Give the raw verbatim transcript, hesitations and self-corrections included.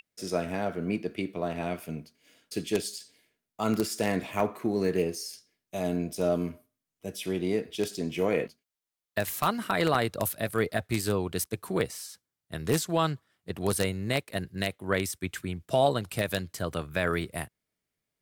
I have and meet the people I have, and to just understand how cool it is. And um, that's really it. Just enjoy it. A fun highlight of every episode is the quiz. And this one, it was a neck and neck race between Paul and Kevin till the very end.